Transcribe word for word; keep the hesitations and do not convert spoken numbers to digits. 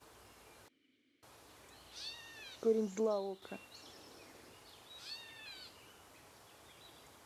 корень зла okko